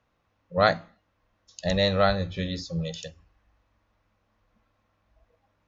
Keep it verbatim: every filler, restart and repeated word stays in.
right, and then run a three D simulation.